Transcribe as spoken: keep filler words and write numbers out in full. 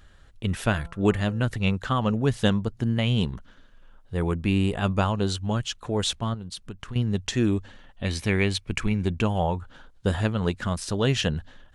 In fact, would have nothing in common with them but the name. There would be about as much correspondence between the two as there is between the dog, the heavenly constellation,